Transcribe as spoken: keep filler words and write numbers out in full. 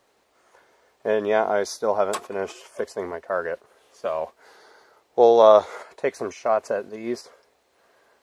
And yeah, I still haven't finished fixing my target. So we'll uh, take some shots at these